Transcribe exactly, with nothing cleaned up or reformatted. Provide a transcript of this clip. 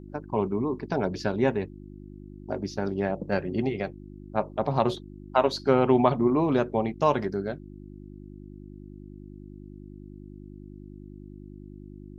kan kalau dulu kita nggak bisa lihat ya, nggak bisa lihat dari ini kan. A- apa harus harus ke rumah dulu lihat monitor gitu kan.